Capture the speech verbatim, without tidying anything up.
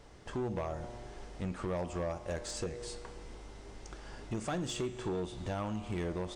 toolbar in CorelDRAW X six. You'll find the shape tools down here. Those